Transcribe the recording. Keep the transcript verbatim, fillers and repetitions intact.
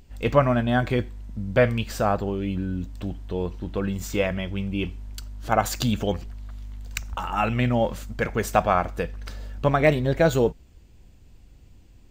e poi non è neanche ben mixato il tutto, tutto l'insieme, quindi farà schifo, almeno per questa parte. Poi magari nel caso